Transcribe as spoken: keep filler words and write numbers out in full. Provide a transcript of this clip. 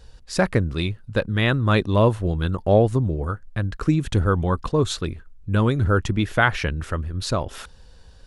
Secondly, that man might love woman all the more, and cleave to her more closely, knowing her to be fashioned from himself.